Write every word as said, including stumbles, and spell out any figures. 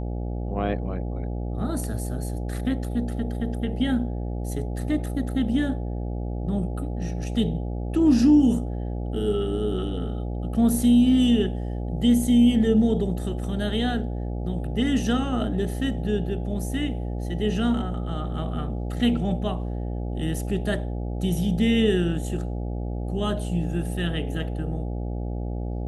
Ouais, ouais, ouais. Ah, ça, ça, c'est très, très, très, très, très bien. C'est très, très, très bien. Donc, je, je t'ai toujours euh, conseillé d'essayer le mode entrepreneurial. Donc, déjà, le fait de, de penser, c'est déjà un, un- un- un très grand pas. Est-ce que tu as des idées euh, sur quoi tu veux faire exactement?